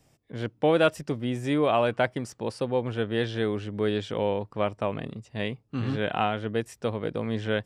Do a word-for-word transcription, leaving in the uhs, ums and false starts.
že povedať si tú víziu, ale takým spôsobom, že vieš, že už budeš o kvartál meniť, hej? Mm-hmm. Že, a že veď si toho vedomí, že